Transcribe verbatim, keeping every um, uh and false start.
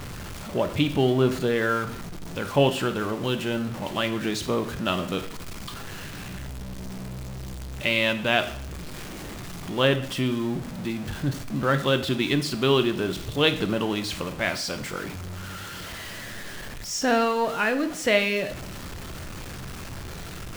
what people lived there, their culture, their religion, what language they spoke, none of it. And that led to the led to the instability that has plagued the Middle East for the past century. So I would say